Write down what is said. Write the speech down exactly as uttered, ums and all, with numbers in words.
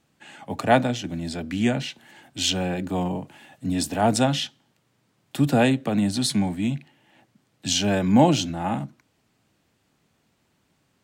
okradasz, że go nie zabijasz, że go nie zdradzasz. Tutaj Pan Jezus mówi, że można